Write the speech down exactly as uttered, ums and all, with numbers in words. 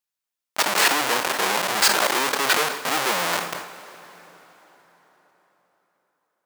chaotische Übungen.